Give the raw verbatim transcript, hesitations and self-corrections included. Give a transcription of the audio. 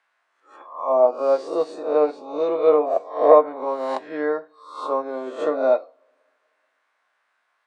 Uh, but I still see notice a little bit of rubbing going on here, so I'm going to trim that